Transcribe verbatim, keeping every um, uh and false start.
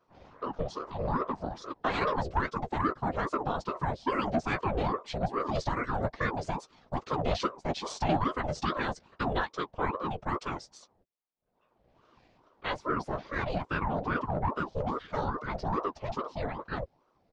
Impulsive, whole-headed faucet. Diana was bred to the fire complex in Boston for hearing the safety water. She was ready to start her own campuses with conditions that she stay away from the State House and not take part in any protests. As for Zahedi, a federal judge ordered that he be held until the detention hearing.